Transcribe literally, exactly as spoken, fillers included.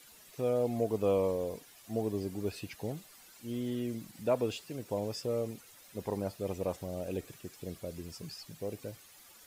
мога да, мога да загубя всичко. И да, бъдещите ми планове са на първо място да разрасна Electric Extreme, това е бизнеса ми с моторите.